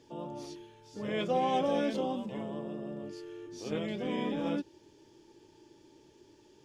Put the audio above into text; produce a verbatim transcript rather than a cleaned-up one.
With all eyes on you, say the